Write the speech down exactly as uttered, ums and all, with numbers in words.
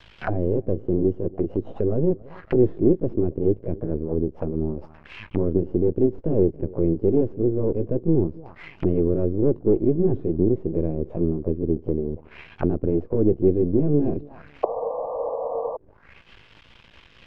А это семьдесят тысяч человек пришли посмотреть, как разводится мост. Можно себе представить, какой интерес вызвал этот мост. На его разводку и в наши дни собирается много зрителей. Она происходит ежедневно